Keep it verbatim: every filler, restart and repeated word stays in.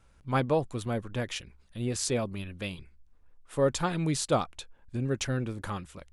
My bulk was my protection, and he assailed me in vain. For a time we stopped, then returned to the conflict.